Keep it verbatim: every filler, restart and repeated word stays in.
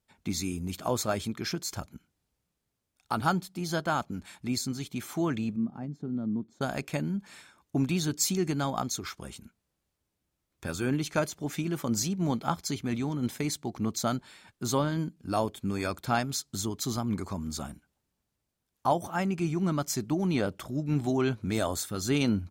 die sie nicht ausreichend geschützt hatten. Anhand dieser Daten ließen sich die Vorlieben einzelner Nutzer erkennen, um diese zielgenau anzusprechen. Persönlichkeitsprofile von siebenundachtzig Millionen Facebook-Nutzern sollen laut New York Times so zusammengekommen sein. Auch einige junge Mazedonier trugen wohl, mehr aus Versehen,